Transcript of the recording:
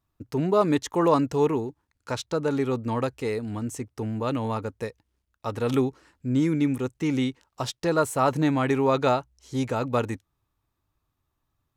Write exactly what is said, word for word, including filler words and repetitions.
ತುಂಬಾ ಮೆಚ್ಕೊಳೋ ಅಂಥೋರು ಕಷ್ಟದಲ್ಲಿರೋದ್ ನೋಡಕ್ಕೆ ಮನ್ಸಿಗ್ ತುಂಬಾ ನೋವಾಗತ್ತೆ, ಅದ್ರಲ್ಲೂ ನೀವ್ ನಿಮ್ ವೃತ್ತಿಲಿ ಅಷ್ಟೆಲ್ಲ ಸಾಧ್ನೆ ಮಾಡಿರುವಾಗ ಹೀಗಾಗ್ಬಾರ್ದಿತ್ತು.